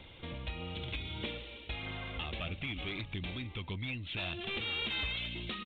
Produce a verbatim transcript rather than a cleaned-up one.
A partir de este momento comienza